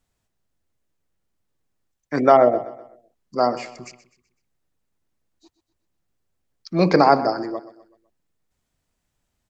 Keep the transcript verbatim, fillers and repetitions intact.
لا لا لا، مش شفتوش. ممكن اعدي عليه بقى.